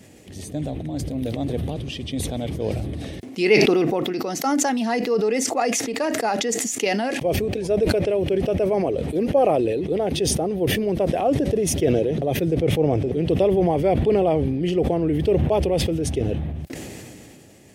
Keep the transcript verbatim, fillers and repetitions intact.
Existent acum este undeva între patru și cinci scaneri pe oră. Directorul portului Constanța, Mihai Teodorescu, a explicat că acest scanner va fi utilizat de către autoritatea vamală. În paralel, în acest an vor fi montate alte trei scanere la fel de performante. În total vom avea până la mijlocul anului viitor patru astfel de scanere.